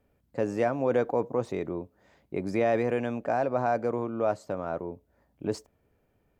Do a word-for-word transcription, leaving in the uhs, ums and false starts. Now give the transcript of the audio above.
ከዚያም ወደ ቆጵሮስ ሄዱ። የእግዚአብሔርንም ቃል በሀገሩ ሁሉ አስተማሩ።